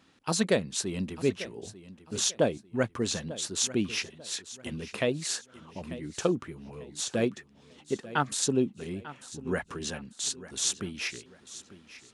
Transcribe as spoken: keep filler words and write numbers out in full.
As against the individual, the state represents the species. In the case of a utopian world state, it absolutely represents the species.